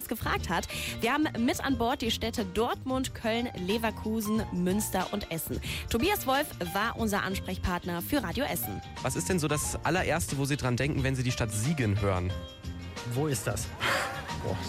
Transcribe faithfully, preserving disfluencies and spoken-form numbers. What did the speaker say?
gefragt hat. Wir haben mit an Bord die Städte Dortmund, Köln, Leverkusen, Münster und Essen. Tobias Wolf war unser Ansprechpartner für Radio Essen. Was ist denn so das allererste, wo Sie dran denken, wenn Sie die Stadt Siegen hören? Wo ist das? Boah,